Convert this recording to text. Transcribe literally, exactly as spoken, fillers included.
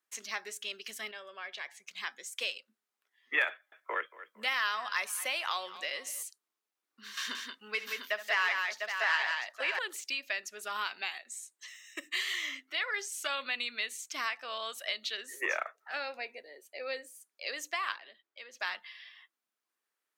to have this game because I know Lamar Jackson can have this game. Yeah, of course, of course. Of course. Now, I say all of this with, with the, the fact, the fact Cleveland's defense was a hot mess. There were so many missed tackles and just, yeah. oh my goodness, it was, it was bad. It was bad.